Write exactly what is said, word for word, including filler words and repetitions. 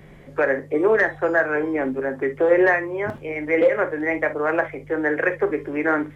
En una sola reunión durante todo el año, en realidad no tendrían que aprobar la gestión del resto que tuvieron